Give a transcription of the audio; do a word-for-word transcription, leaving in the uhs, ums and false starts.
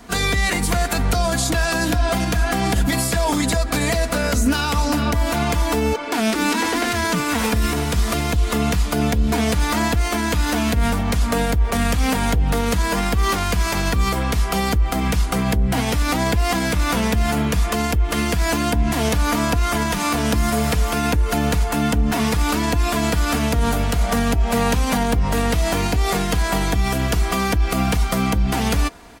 Верить в это точно, ведь все уйдет, ты это знал.